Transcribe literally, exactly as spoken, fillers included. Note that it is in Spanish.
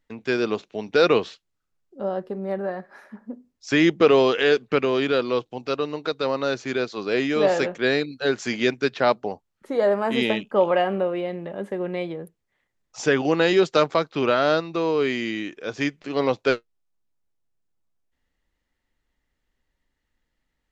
de los punteros. Oh, qué mierda. Sí, pero, eh, pero mira, los punteros nunca te van a decir eso. Ellos se Claro. creen el siguiente Chapo. Sí, además están Y cobrando bien, ¿no? Según ellos. según ellos están facturando y así con los te-